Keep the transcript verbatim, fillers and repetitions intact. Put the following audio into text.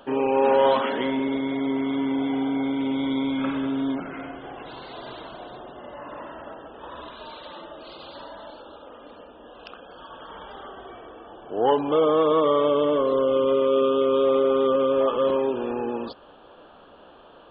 وما